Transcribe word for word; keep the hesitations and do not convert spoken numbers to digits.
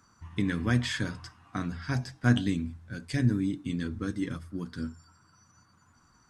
In a white shirt and hat paddling a canoe in a body of water.